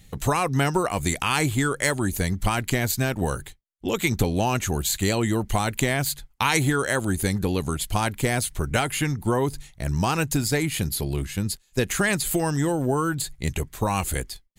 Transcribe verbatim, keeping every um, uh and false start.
a proud member of the I Hear Everything Podcast Network. Looking to launch or scale your podcast? I Hear Everything delivers podcast production, growth, and monetization solutions that transform your words into profit.